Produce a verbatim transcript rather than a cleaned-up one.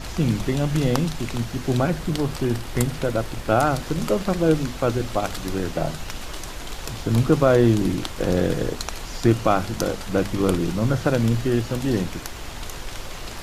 Sim, tem ambientes em que por mais que você tente se adaptar, você nunca vai fazer parte de verdade. Você nunca vai é, ser parte da, daquilo ali, não necessariamente esse ambiente.